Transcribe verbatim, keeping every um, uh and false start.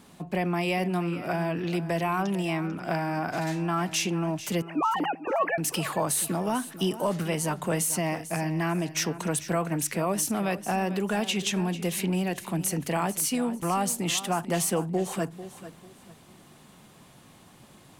prema jednom uh, liberalnijem uh, načinu programskih osnova i obveza koje se uh, nameću kroz programske osnove. Uh, drugačije ćemo definirati koncentraciju vlasništva da se obuhvati